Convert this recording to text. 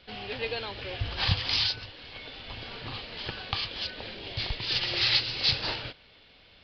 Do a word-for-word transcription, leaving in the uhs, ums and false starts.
Desliga não, Fê.